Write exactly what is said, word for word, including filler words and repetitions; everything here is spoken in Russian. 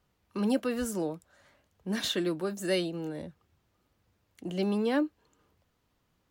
Мне повезло. Наша любовь взаимная. Для меня